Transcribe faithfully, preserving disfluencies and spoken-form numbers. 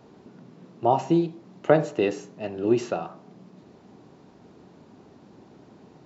Marcy Prentice and Luisa